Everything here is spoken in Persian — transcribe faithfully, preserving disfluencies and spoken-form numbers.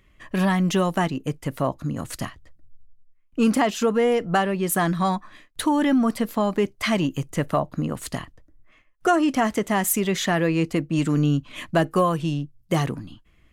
رنجاوری اتفاق می‌افتد. این تجربه برای زنها طور متفاوت تری اتفاق می‌افتد. گاهی تحت تأثیر شرایط بیرونی و گاهی درونی.